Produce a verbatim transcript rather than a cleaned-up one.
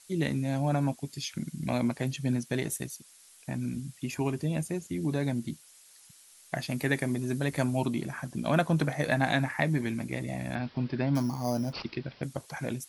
لإن هو أنا ما كنتش ما ما كانش بالنسبة لي أساسي، كان في شغل تاني أساسي وده جنبيه، عشان كده كان بالنسبة لي كان مُرضي إلى حدٍ ما، وأنا كنت باح أنا أنا حابب المجال، يعني أنا كنت دايمًا مع نفسي كده باحب أفتح الإنس